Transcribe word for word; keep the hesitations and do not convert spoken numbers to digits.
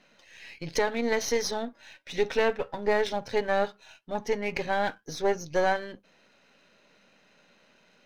Il termine la saison, puis le club engage l'entraîneur monténégrin Zvezdan